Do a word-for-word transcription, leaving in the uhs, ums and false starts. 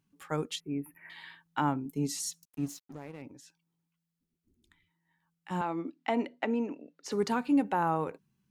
approach these um, these these writings. Um, and I mean, so we're talking about